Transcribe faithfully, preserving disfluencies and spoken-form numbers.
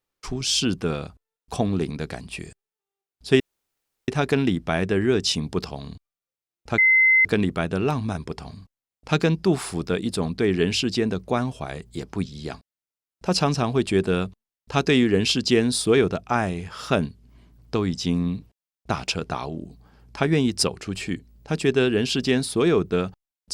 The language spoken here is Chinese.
出世的空灵的感觉。所以他跟李白的热情不同，他跟李白的浪漫不同，他跟杜甫的一种对人世间的关怀也不一样。他常常会觉得他对于人世间所有的爱恨都已经大彻大悟，他愿意走出去，他觉得人世间所有的